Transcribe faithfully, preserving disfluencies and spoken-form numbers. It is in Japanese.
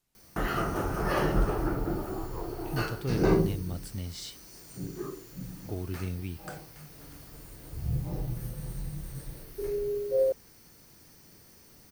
例えば年末年始、ゴールデンウィーク、